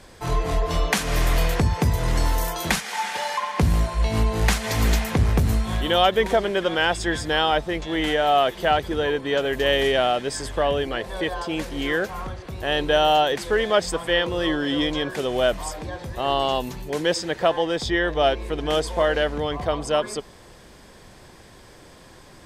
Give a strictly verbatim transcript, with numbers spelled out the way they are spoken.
You know, I've been coming to the Masters now. I think we uh, calculated the other day, uh, this is probably my fifteenth year. And uh, it's pretty much the family reunion for the Webbs. Um, we're missing a couple this year, but for the most part, everyone comes up. So